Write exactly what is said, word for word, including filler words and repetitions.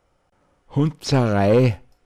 Hunzerei